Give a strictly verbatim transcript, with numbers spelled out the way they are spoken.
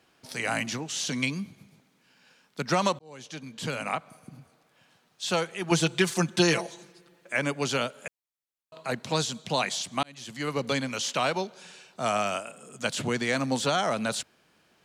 the angels singing. The drummer boys didn't turn up, so it was a different deal, and it was a a pleasant place. Mangers, have you ever been in a stable? Uh, that's where the animals are, and that's